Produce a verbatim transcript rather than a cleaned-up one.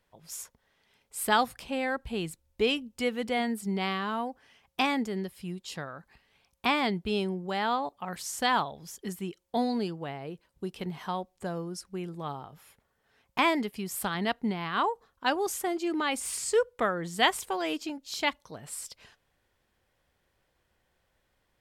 Self-care pays big dividends now and in the future. And being well ourselves is the only way we can help those we love. And if you sign up now, I will send you my super Zestful Aging checklist.